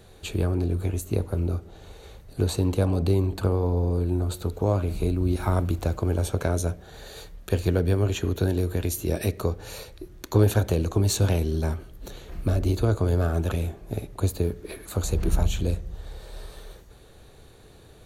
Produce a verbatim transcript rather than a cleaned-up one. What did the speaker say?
Riceviamo nell'Eucaristia quando lo sentiamo dentro il nostro cuore, che Lui abita come la sua casa, perché lo abbiamo ricevuto nell'Eucaristia. Ecco, come fratello, come sorella, ma addirittura come madre, eh, questo è forse è più facile